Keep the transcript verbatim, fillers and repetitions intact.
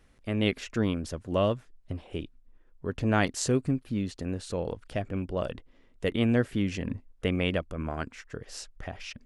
and the extremes of love and hate were tonight so confused in the soul of Captain Blood that in their fusion they made up a monstrous passion.